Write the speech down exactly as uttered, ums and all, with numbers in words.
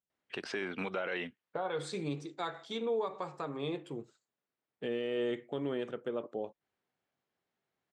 O que que vocês mudaram aí? Cara, é o seguinte, aqui no apartamento, é, quando entra pela porta